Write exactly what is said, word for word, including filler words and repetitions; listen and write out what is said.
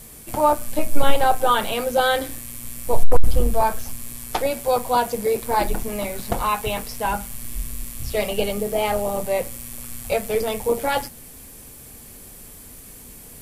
Book, picked mine up on Amazon for fourteen bucks. Great book, lots of great projects in there, some op-amp stuff. Starting to get into that a little bit. If there's any cool projects